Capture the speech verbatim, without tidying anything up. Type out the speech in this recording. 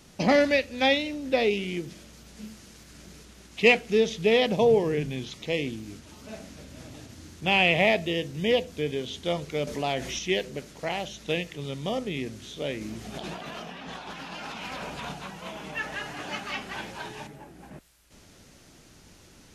A hermit named Dave kept this dead whore in his cave. Now, he had to admit that it stunk up like shit, but Christ thinking the money had saved.